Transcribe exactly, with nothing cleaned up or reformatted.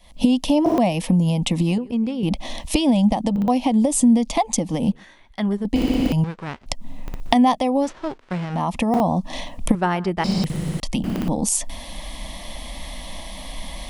He came away from the interview, indeed, feeling that the boy had listened attentively and with a beating regret, and that there was hope for him after all, provided that he felt the impulse.